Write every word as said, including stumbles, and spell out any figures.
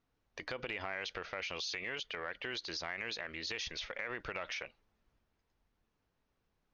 The company hires professional singers, directors, designers, and musicians for every production.